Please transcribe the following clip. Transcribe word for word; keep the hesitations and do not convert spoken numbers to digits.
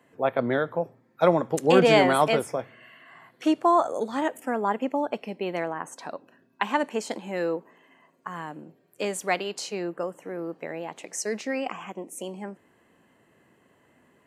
like a miracle? I don't want to put words in your mouth. It's, it's like people. A lot of, for a lot of people, it could be their last hope. I have a patient who um, is ready to go through bariatric surgery. I hadn't seen him.